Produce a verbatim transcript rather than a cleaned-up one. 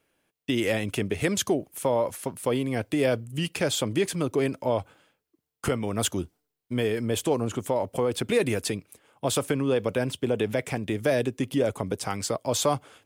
det er en kæmpe hæmsko for, for foreninger, det er, at vi kan som virksomhed gå ind og køre med underskud, med, med stort underskud for at prøve at etablere de her ting, og så finde ud af, hvordan spiller det, hvad kan det, hvad er det, det giver af kompetencer, og så